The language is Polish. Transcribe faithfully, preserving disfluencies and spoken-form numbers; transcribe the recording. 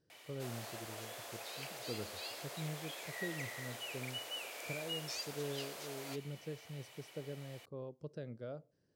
Kolejny podróż do Turcji. Zgadza się. W takim razie pochylmy się nad tym krajem, który jednocześnie jest przedstawiany jako potęga,